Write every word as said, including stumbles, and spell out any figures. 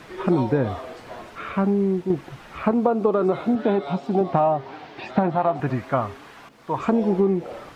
하는데 한국 한반도라는 한 배에 탔으면 다 비슷한 사람들이니까 또 한국은